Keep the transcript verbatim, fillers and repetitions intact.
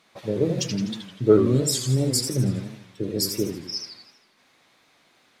The arrangement, Burmese remained similar to his theories.